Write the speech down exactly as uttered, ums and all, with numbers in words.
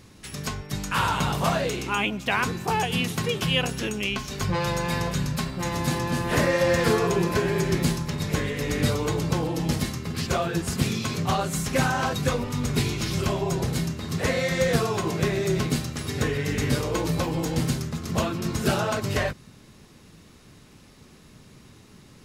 Ahoi! Ein Dampfer ist, ich irrte mich. Hey, oh, hey, hey, oh, oh. Stolz wie Oskar, dumm wie Stroh. Hey, oh, hey, hey, oh, oh. Unser Captain.